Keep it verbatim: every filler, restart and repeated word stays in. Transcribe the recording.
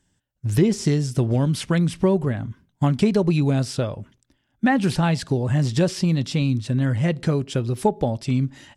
This is the Warm Springs program on K W S O. Madras High School has just seen a change in their head coach of the football team